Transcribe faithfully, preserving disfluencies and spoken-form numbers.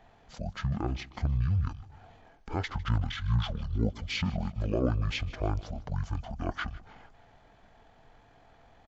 refer to as communion. Pastor Jim is usually more considerate in allowing me some time for a brief introduction.